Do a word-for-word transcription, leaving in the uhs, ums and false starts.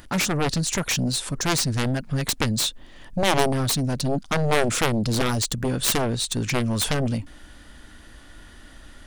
I shall write instructions for tracing them at my expense, merely announcing that an unknown friend desires to be of service to the General's family.